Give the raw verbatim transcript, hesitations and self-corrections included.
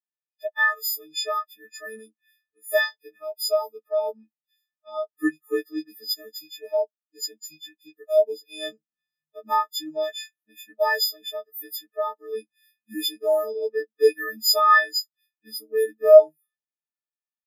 to add a slingshot to your training. If that can help solve the problem uh, pretty quickly, because it's going to teach you help, it's going to teach you to keep your elbows in, but not too much. Make sure you buy a slingshot that fits you properly. Usually going a little bit bigger in size is the way to go.